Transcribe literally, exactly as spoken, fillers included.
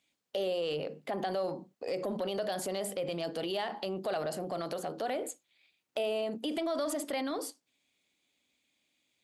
eh, cantando, eh, componiendo canciones eh, de mi autoría en colaboración con otros autores. Eh, y tengo dos estrenos